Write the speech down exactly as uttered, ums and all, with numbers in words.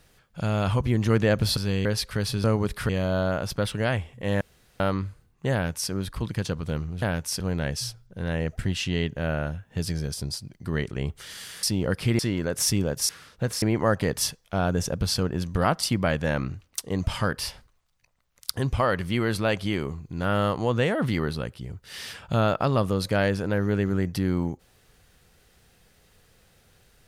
I uh, hope you enjoyed the episode. Chris, Chris is with Chris, uh, a special guy. And um, yeah, it's, it was cool to catch up with him. Yeah, it's really nice. And I appreciate uh, his existence greatly. See, Arcadia, see, let's see, let's, let's see. Meat Market. Uh, this episode is brought to you by them in part. In part, viewers like you. Nah, well, they are viewers like you. Uh, I love those guys, and I really, really do